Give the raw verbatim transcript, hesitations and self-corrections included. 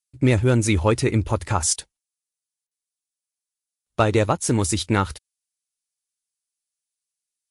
Mehr hören Sie heute im Podcast. Bei der Watze Musiknacht